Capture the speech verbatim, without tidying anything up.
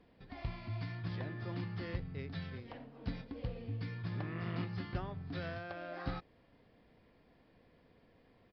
J'aime compter, mmh, c'est enfer.